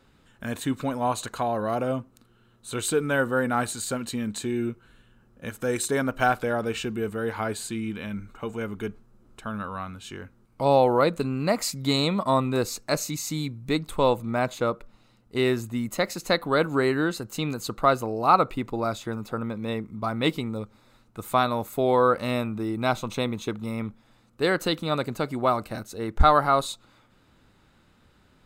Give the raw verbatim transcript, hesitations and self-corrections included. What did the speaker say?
and a two-point loss to Colorado. So they're sitting there very nice at seventeen and two. If they stay on the path they are, they should be a very high seed and hopefully have a good tournament run this year. All right, the next game on this S E C Big twelve matchup is the Texas Tech Red Raiders, a team that surprised a lot of people last year in the tournament by making the, the Final Four and the national championship game. They are taking on the Kentucky Wildcats, a powerhouse